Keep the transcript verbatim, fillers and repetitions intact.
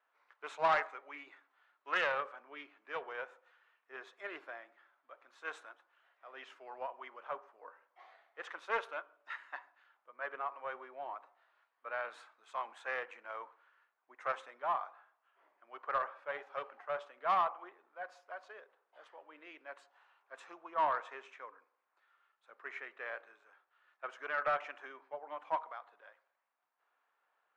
This life that we live and we deal with is anything but consistent, at least for what we would hope for. It's consistent, but maybe not in the way we want. But as the song said, you know, we trust in God. And we put our faith, hope, and trust in God. We, that's that's it. That's what we need, and that's that's who we are as His children. So I appreciate that. That was a good introduction to what we're going to talk about today.